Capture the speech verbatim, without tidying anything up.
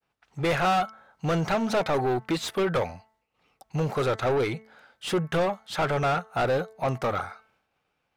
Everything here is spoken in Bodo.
बेहा मोनथाम जाथावगौ पिचफोर दं, मुंख'जाथावै शुद्ध, साधना आरो अंतरा।